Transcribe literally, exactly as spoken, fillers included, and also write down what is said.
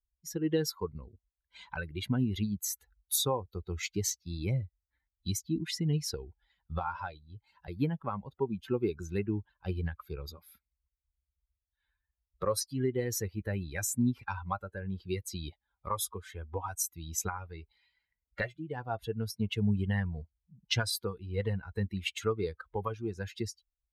se lidé shodnou. Ale když mají říct, co toto štěstí je, jistí už si nejsou, váhají a jinak vám odpoví člověk z lidu a jinak filozof. Prostí lidé se chytají jasných a hmatatelných věcí, rozkoše, bohatství, slávy. Každý dává přednost něčemu jinému. Často i jeden a tentýž člověk považuje za štěstí